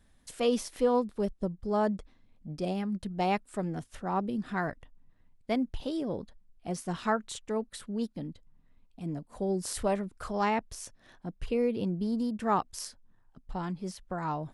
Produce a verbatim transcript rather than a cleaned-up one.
face filled with the blood dammed back from the throbbing heart, then paled as the heart strokes weakened, and the cold sweat of collapse appeared in beady drops upon his brow.